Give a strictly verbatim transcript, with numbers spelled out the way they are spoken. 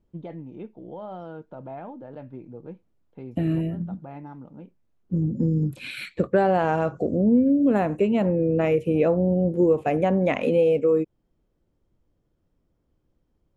danh nghĩa của ờ, tờ báo để làm việc được ấy, thì À, phải mất đến tận ba năm lận ấy. ừ, ừ. Thực ra là cũng làm cái ngành này thì ông vừa phải nhanh nhạy nè, rồi